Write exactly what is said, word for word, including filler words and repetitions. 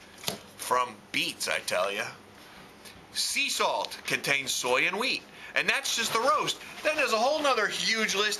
From beets, I tell you. Sea salt contains soy and wheat, and that's just the roast. Then there's a whole nother huge list